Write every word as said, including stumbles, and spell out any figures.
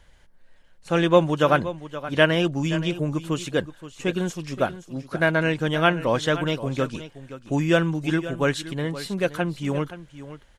설리번 보좌관, 이란의 무인기 공급 소식은 최근 수주간 우크라이나를 겨냥한 러시아군의 공격이 보유한 무기를 고갈시키는 심각한 비용을